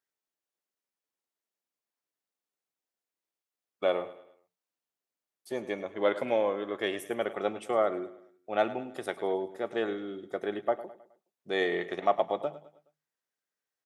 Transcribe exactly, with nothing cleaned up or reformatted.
Claro. Sí, entiendo. Igual como lo que dijiste me recuerda mucho al un álbum que sacó Catriel Catriel y Paco, de que se llama Papota.